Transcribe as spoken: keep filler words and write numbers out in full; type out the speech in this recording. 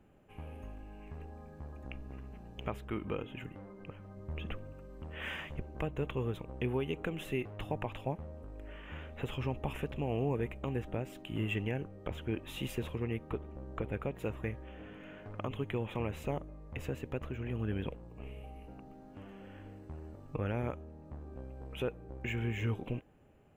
Parce que bah c'est joli, voilà, c'est tout. Il n'y a pas d'autre raison. Et vous voyez, comme c'est trois par trois, ça se rejoint parfaitement en haut avec un espace qui est génial. Parce que si ça se rejoignait côte, côte à côte, ça ferait un truc qui ressemble à ça. Et ça, c'est pas très joli en haut des maisons. Voilà. Ça, je vais... Je,